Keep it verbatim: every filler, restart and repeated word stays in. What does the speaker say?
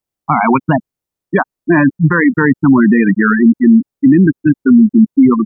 All right, what's that? Yeah, man, it's very, very similar data here. In, in, in, in the system, we can see over